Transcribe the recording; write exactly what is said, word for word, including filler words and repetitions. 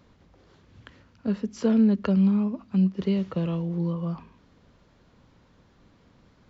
официальный канал андрея караулова